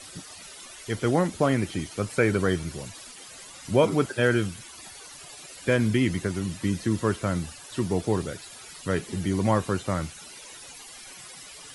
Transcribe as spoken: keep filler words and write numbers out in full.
if they weren't playing the Chiefs, let's say the Ravens won, what would the narrative then be? Because it would be two first-time Super Bowl quarterbacks, right? It'd be Lamar first time.